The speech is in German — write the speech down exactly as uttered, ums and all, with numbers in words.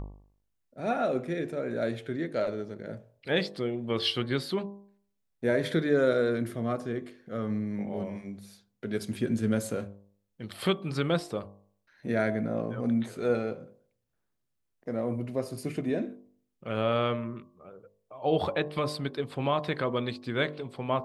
Ah, okay, toll. Ja, ich studiere gerade sogar. Echt? Was studierst du? Ja, ich studiere Informatik ähm, Oh, und bin jetzt im vierten Semester. im vierten Semester. Ja, genau. Ja, Und okay. äh, genau. Und du, was willst du studieren? Ähm, auch etwas mit Informatik, aber nicht direkt Informatik.